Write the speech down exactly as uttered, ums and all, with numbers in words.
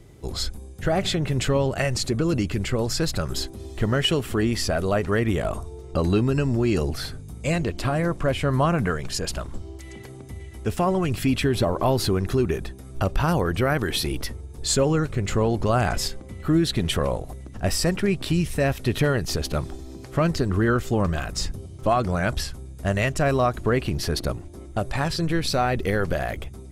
traction control and stability control systems, commercial-free satellite radio, aluminum wheels, and a tire pressure monitoring system. The following features are also included: a power driver's seat, solar control glass, cruise control, a Sentry key theft deterrent system, front and rear floor mats, fog lamps, an anti-lock braking system, a passenger side airbag,